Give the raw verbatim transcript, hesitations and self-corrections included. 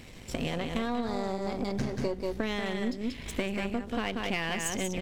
Santa Allen and his good friend, they have a podcast, and